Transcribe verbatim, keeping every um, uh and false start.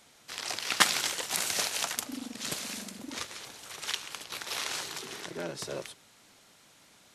I gotta set up some